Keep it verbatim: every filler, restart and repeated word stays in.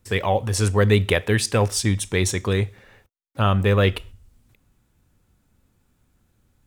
They all this is where they get their stealth suits basically. Um, they like